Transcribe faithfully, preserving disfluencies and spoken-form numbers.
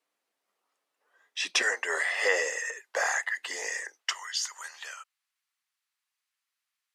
She turned her head back again towards the window.